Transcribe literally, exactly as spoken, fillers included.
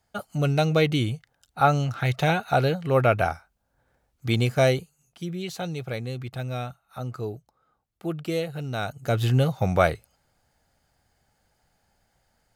मोनदांबायदि आं हायथा आरो लदादा, बिनिखाय गिबि साननिफ्रायनो बिथाङा आंखौ पुड्गे होनना गाबज्रिनो हमबाय।